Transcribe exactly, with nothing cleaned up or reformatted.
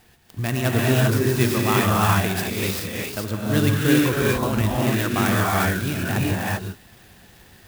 Many other businesses did rely on face-to-face. That was a really critical component in their buyer buyer need. That